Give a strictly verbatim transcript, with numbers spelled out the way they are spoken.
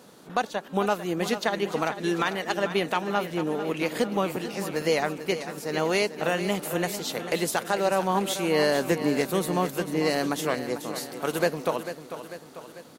برشا منظمين ما جيتش عليكم، معناها الاغلبيه نتاع منظمين واللي يخدموا في الحزب هذا عام ثلاث سنوات رانا نهدفوا نفس الشيء. اللي استقالوا راهو ماهمش ضد نداء تونس وماهمش ضد مشروع نداء تونس. ردوا بالكم تغلط.